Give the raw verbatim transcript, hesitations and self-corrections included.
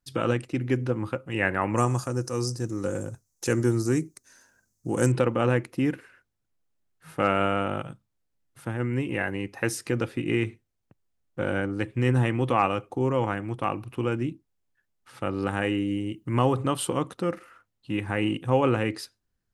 بقالها كتير جدا مخ... يعني عمرها ما خدت قصدي الشامبيونز ليج، وانتر بقالها كتير. ف فاهمني يعني، تحس كده في ايه، آه، الاتنين هيموتوا على الكورة وهيموتوا على البطولة دي. فاللي هيموت نفسه اكتر هي... هي... هو اللي هيكسب.